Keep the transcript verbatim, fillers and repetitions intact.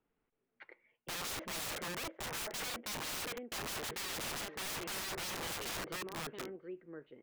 En this, Alexandria entered into a small town Greek merchant.